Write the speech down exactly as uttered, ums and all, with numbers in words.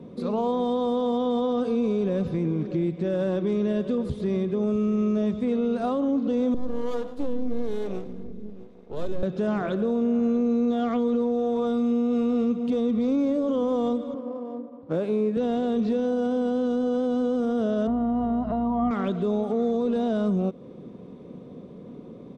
إسرائيل في الكتاب لتفسدن في الأرض مرتين ولتعلن علوا كبيرا فإذا جاء وعد أولاهم